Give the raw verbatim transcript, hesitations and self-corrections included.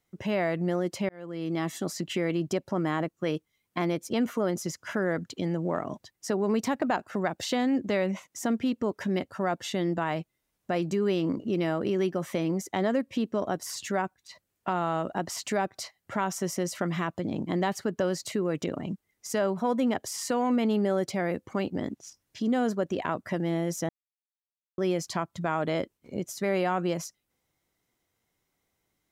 prepared militarily, national security, diplomatically, and its influence is curbed in the world. So when we talk about corruption, there some people commit corruption by by doing, you know, illegal things, and other people obstruct uh, obstruct processes from happening, and that's what those two are doing. So holding up so many military appointments, he knows what the outcome is, and Lee has talked about it. It's very obvious.